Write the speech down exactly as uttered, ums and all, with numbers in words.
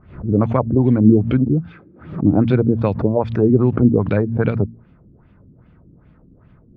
Er zijn nog wat ploegen met nul punten. Maar Antwerpen heeft al twaalf tegendoelpunten, ook dat is veruit het